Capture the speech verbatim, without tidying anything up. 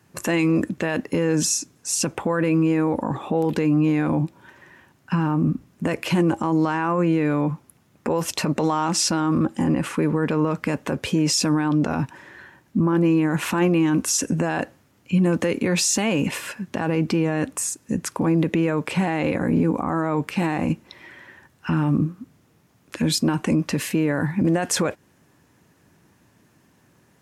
thing that is supporting you or holding you, um, that can allow you both to blossom, and if we were to look at the piece around the money or finance, that, you know, that you're safe, that idea it's it's going to be okay, or you are okay. Um, there's nothing to fear. I mean, that's what